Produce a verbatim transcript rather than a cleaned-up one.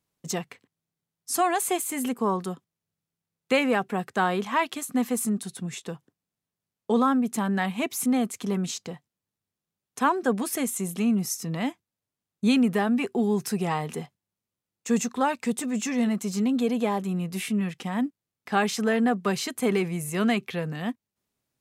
Sonra sessizlik oldu. Dev yaprak dahil herkes nefesini tutmuştu. Olan bitenler hepsini etkilemişti. Tam da bu sessizliğin üstüne yeniden bir uğultu geldi. Çocuklar kötü bücür yöneticinin geri geldiğini düşünürken karşılarına başı televizyon ekranı,